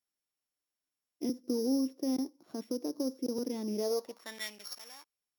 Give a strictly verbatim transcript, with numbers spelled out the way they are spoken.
Ez dugu uste jasotako zigorrean iradokitzen den bezala